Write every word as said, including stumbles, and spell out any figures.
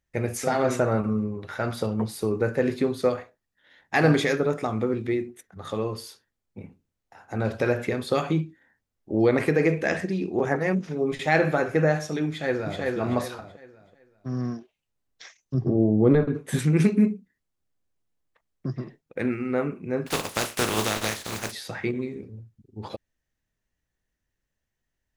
كانت الساعة صحيح. مثلا خمسة ونص، وده تالت يوم صاحي. أنا مش قادر أطلع من باب البيت، أنا خلاص يعني. أنا تلات أيام صاحي، وأنا كده جبت آخري وهنام، ومش عارف بعد كده هيحصل إيه، ومش عايز أعرف لما أصحى. مم. ونمت. نم- نمت وقفلت الوضع ده عشان محدش يصحيني.